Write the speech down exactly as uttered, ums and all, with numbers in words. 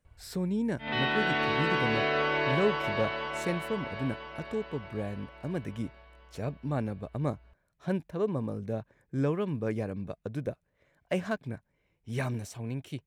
ꯁꯣꯅꯤꯅ ꯃꯈꯣꯏꯒꯤ ꯇꯤ ꯚꯤ.ꯒꯤꯗꯃꯛ ꯂꯧꯈꯤꯕ ꯁꯦꯟꯐꯝ ꯑꯗꯨꯅ ꯑꯇꯣꯞꯄ ꯕ꯭ꯔꯥꯟด์ꯑꯃꯗꯒꯤ ꯆꯞ ꯃꯥꯟꯅꯕ ꯑꯃ ꯍꯟꯊꯕ ꯃꯃꯜꯗ ꯂꯧꯔꯝꯕ ꯌꯥꯔꯝꯕ ꯑꯗꯨꯗ ꯑꯩꯍꯥꯛꯅ ꯌꯥꯝꯅ ꯁꯥꯎꯅꯤꯡꯈꯤ ꯫